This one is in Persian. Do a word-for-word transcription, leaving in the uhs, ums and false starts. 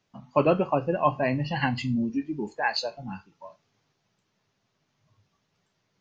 خدا به خاطر آفرینش همچین موجودی گفته اشرف مخلوقات.